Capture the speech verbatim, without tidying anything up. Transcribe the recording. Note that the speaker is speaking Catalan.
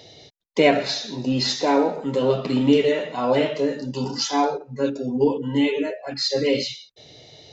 Terç discal de la primera aleta dorsal de color negre accedeix.